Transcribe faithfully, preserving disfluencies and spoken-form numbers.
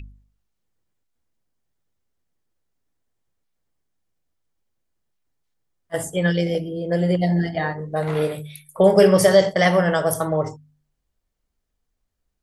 Eh sì, non li devi, non li devi annoiare i bambini. Comunque il museo del telefono è una cosa molto